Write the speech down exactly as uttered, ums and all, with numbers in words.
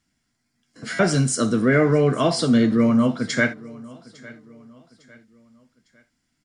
The presence of the railroad also made Roanoke attractive.